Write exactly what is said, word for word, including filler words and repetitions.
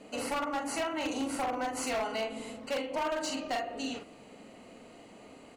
di formazione e informazione che il polo città attivo